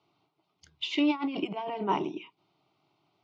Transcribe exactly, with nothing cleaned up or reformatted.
شو يعني الإدارة المالية؟